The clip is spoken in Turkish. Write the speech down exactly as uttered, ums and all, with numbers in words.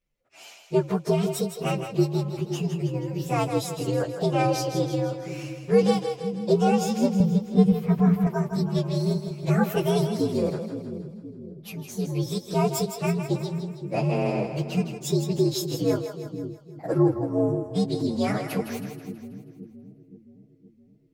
Ya bu gerçekten beni bütün günümü güzelleştiriyor, enerji veriyor. Böyle enerjili müzikleri sabah sabah dinlemeyi, dans ederek geliyorum. Çünkü müzik gerçekten benim e, bütün şeyimi değiştiriyor. Ruhumu, ne bileyim ya, çok